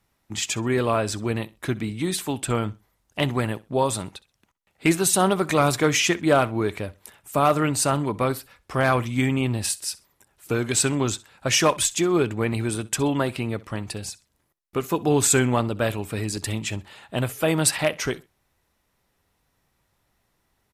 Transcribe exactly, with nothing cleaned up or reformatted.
to realise when it could be useful to him and when it wasn't. He's the son of a Glasgow shipyard worker. Father and son were both proud unionists. Ferguson was a shop steward when he was a tool-making apprentice. But football soon won the battle for his attention, and a famous hat-trick